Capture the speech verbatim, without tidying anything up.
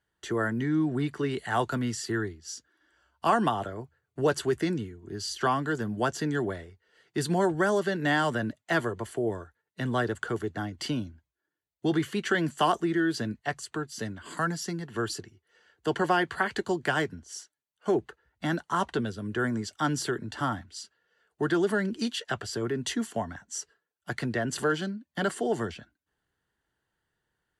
to our new weekly Alchemy series. Our motto, "What's within you is stronger than what's in your way," is more relevant now than ever before in light of COVID nineteen. We'll be featuring thought leaders and experts in harnessing adversity. They'll provide practical guidance, hope, and optimism during these uncertain times. We're delivering each episode in two formats, a condensed version and a full version.